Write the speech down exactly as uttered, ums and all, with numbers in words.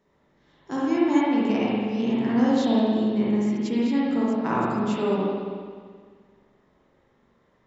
A few men may get angry and others join in and the situation goes out of control.